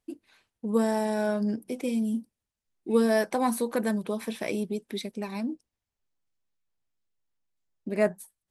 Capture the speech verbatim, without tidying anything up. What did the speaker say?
و ايه تاني؟ وطبعا السكر ده متوفر في اي بيت بشكل عام. بجد.